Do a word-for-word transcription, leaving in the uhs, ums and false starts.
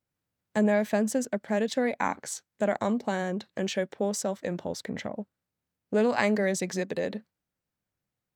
And their offences are predatory acts that are unplanned and show poor self-impulse control. Little anger is exhibited.